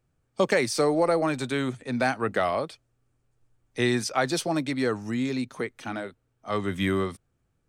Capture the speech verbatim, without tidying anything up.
Okay, so what I wanted to do in that regard is I just want to give you a really quick kind of overview of